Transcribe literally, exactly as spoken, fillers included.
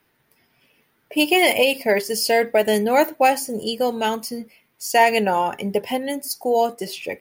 Pecan Acres is served by the Northwest and Eagle Mountain-Saginaw Independent School District.